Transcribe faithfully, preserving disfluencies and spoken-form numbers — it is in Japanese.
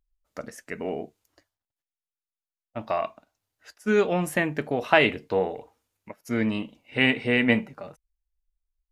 ったですけど、なんか、普通温泉ってこう入ると、まあ普通に平、平面っていうか、